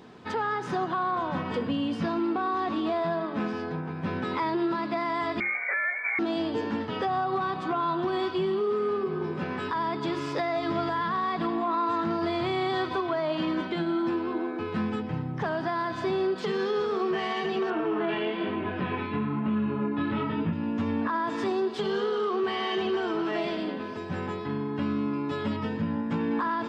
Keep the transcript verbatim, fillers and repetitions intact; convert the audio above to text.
Try so hard to be somebody else, and my daddy me, girl, what's wrong with you? I just say, well, I don't want to live the way you do, 'cause I've seen too many movies. I've seen too